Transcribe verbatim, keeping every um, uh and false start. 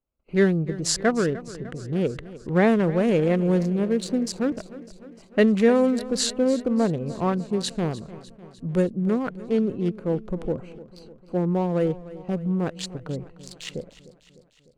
hearing the discovery that had been made, ran away and was never since heard of, and Jones bestowed the money on his family, but not in equal proportions, for Molly had much the greatest share.